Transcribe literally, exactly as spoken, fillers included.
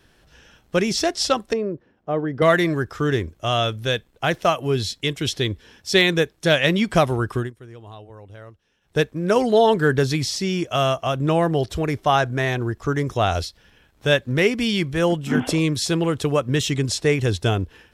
But he said something uh, regarding recruiting uh, that I thought was interesting, saying that, uh, and you cover recruiting for the Omaha World Herald, that no longer does he see a, a normal twenty-five man recruiting class, that maybe you build your team similar to what Michigan State has done.